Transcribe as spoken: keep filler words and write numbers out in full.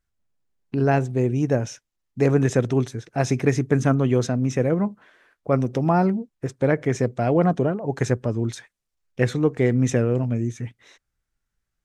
Las bebidas deben de ser dulces. Así crecí pensando yo, o sea, mi cerebro, cuando toma algo, espera que sepa agua natural o que sepa dulce. Eso es lo que mi cerebro me dice.